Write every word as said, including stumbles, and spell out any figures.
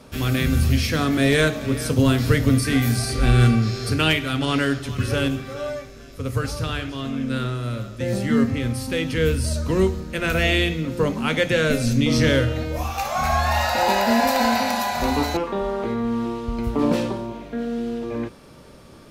My name is Hisham Mayet with Sublime Frequencies, and tonight I'm honored to present for the first time on uh, these European stages, Group Enaren from Agadez, Niger.